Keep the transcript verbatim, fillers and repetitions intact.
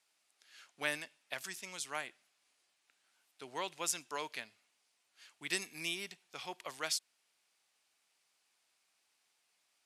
when everything was right. The world wasn't broken. We didn't need the hope of restoration.